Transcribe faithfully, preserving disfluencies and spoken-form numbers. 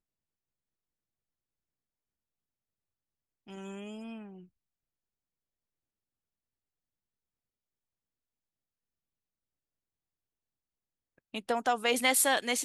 Hum, então talvez nessa, nesse